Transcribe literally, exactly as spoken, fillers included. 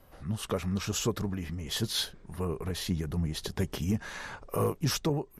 ну, скажем, на шестьсот рублей в месяц. В России, я думаю, есть и такие. И что